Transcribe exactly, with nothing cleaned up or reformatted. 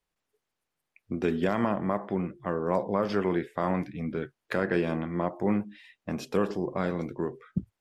The Yama mapun are largely found in the Cagayan mapun and Turtle Island group.